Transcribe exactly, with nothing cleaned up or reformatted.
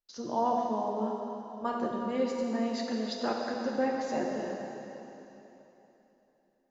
Sa'n ôffalle moatte de measte minsken in stapke tebek sette.